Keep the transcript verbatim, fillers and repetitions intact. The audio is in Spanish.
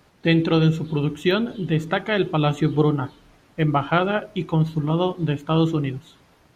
Dentro de su producción destaca el Palacio Bruna, embajada y consulado de Estados Unidos.